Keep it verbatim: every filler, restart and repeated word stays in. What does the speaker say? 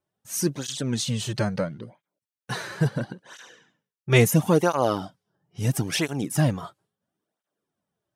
是不是这么信誓旦旦的？每次坏掉了，也总是有你在嘛。